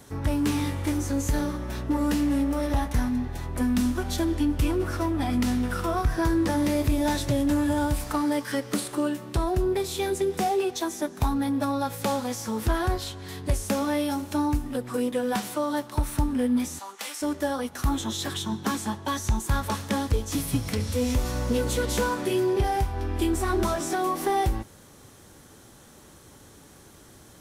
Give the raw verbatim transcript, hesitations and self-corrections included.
Tay nghe tiếng sâu sâu, muôn người môi là thầm, từng bước chân tìm kiếm không ngại ngần khó khăn. Dans les villages de New York, quand les crépuscules tombent, des chiens intelligents se promènent dans la forêt sauvage. Les oreilles entendent le bruit de la forêt profonde, le nez sent des odeurs étranges en cherchant pas à pas sans avoir peur des difficultés. Nhìn chú chó tìm nghe, tìm ra mọi dấu vết.